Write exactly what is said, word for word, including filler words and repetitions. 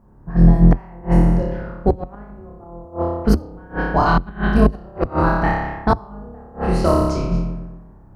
很难带这样。对，我妈妈也有把我，不是我妈，我阿妈，因为我小时候给我阿妈带，然后我阿妈就带我去收金。